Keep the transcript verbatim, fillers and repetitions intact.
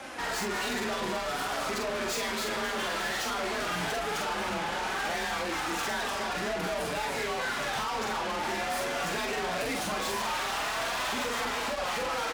See, keep it on the road. He's over the championship round, like, man, trying to win. Double trying to win. And now this guy's going to go back here. Power's not working. He's not getting on any punches. He's just going to